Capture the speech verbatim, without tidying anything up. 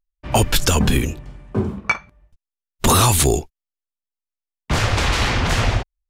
op der byn. Bravo!